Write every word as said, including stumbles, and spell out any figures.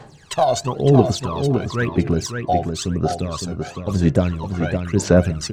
Task not all of the stars, but a great big list of some of the stars. So obviously Daniel Craig, Chris Evans,